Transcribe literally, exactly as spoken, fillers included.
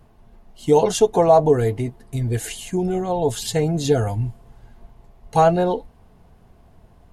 He also collaborated in the "Funeral of Saint Jerome" panel.